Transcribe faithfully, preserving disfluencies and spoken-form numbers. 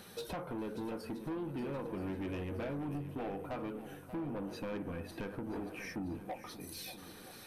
stuck a little as he pulled the open, revealing a bare wooden floor covered with one sideways stack of old shoe boxes.